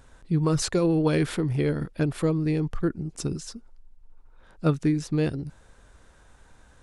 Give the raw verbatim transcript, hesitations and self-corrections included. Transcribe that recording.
You must go away from here and from the impertinences of these men.